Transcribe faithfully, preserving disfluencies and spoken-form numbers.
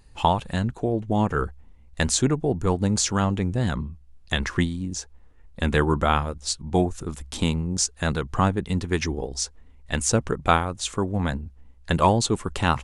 hot and cold water, and suitable buildings surrounding them, and trees, and there were baths both of the kings and of private individuals, and separate baths for women, and also for cattle.